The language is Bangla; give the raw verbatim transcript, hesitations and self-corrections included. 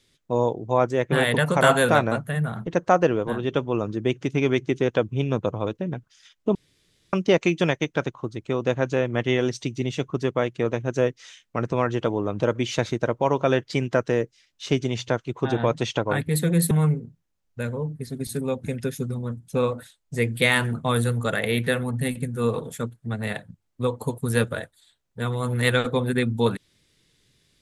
হ- হওয়া যে হ্যাঁ, একেবারে খুব এটা তো খারাপ তাদের তা না। ব্যাপার, তাই না? এটা তাদের ব্যাপার, হ্যাঁ। যেটা বললাম যে ব্যক্তি থেকে ব্যক্তিতে এটা ভিন্নতর হবে, তাই না? তো শান্তি এক একজন এক একটাতে খোঁজে। কেউ দেখা যায় ম্যাটেরিয়ালিস্টিক জিনিসে খুঁজে পায়, কেউ দেখা যায় মানে তোমার যেটা বললাম যারা বিশ্বাসী তারা পরকালের চিন্তাতে সেই জিনিসটা আর কি খুঁজে হ্যাঁ, পাওয়ার চেষ্টা আর করে। কিছু কিছু মন দেখো, কিছু কিছু লোক কিন্তু শুধুমাত্র যে জ্ঞান অর্জন করা এইটার মধ্যেই কিন্তু সব মানে লক্ষ্য খুঁজে পায়। যেমন এরকম যদি বলি,